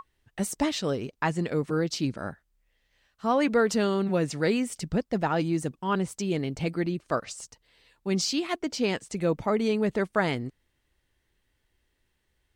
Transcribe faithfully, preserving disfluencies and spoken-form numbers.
especially as an overachiever. Holly Bertone was raised to put the values of honesty and integrity first. When she had the chance to go partying with her friends,